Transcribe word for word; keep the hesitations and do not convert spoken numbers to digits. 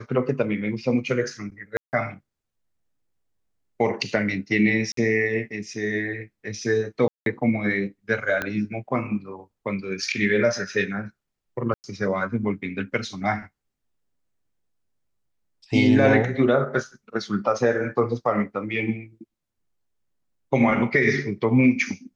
creo que también me gusta mucho el extranjero de Camus, porque también tiene ese, ese, ese toque como de, de realismo cuando, cuando describe las escenas por las que se va desenvolviendo el personaje. Y Sí, la no. lectura pues, resulta ser entonces para mí también como algo que disfruto mucho.